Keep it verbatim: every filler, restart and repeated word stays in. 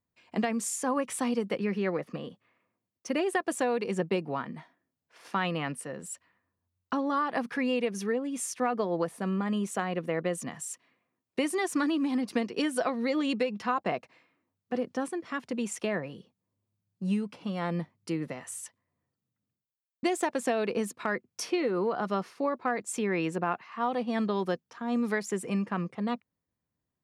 And I'm so excited that you're here with me. Today's episode is a big one. Finances. A lot of creatives really struggle with the money side of their business. Business money management is a really big topic, but it doesn't have to be scary. You can do this. This episode is part two of a four-part series about how to handle the time versus income connect.